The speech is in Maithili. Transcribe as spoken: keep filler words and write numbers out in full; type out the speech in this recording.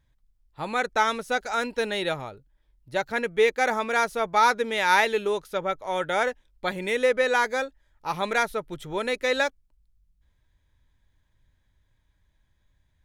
हमर तामसक अन्त नहि रहल जखन बेकर हमरासँ बादमे आयल लोकसभक ऑर्डर पहिने लेबय लागल आ हमरासँ पुछबो नहि कयलक।